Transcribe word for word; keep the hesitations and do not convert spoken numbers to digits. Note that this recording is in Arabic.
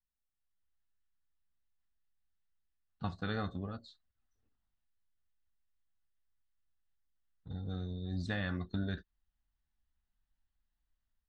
أفطارية يعتبرات. آه، إزاي يعني كل.